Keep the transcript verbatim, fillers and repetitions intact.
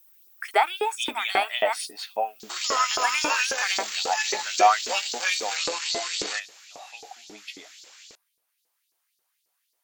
下り列車が参ります。